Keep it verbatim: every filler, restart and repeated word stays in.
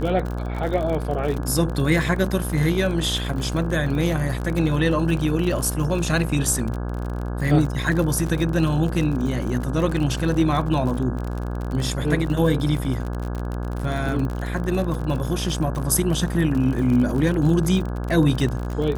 بالك حاجه اه فرعيه. بالظبط، وهي حاجه ترفيهيه مش مش ماده علميه هيحتاج ان ولي الامر يجي يقول لي اصل هو مش عارف يرسم. فاهمني؟ دي حاجه بسيطه جدا، هو ممكن يتدرج المشكله دي مع ابنه على طول، مش محتاج ان هو يجي لي فيها. فلحد ما ما بخشش مع تفاصيل مشاكل اولياء الامور دي قوي كده. كويس.